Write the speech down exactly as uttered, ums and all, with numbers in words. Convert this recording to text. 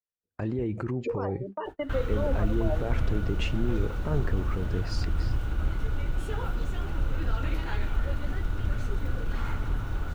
Aliaj grupoj el aliaj partoj de Ĉinio ankaŭ protestis.